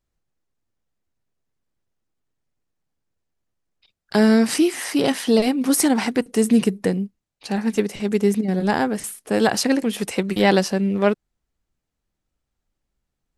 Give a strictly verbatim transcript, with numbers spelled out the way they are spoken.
آه في في افلام. بصي انا بحب ديزني جدا. مش عارفه انتي بتحبي ديزني ولا لا، بس لا شكلك مش بتحبيه علشان برضه.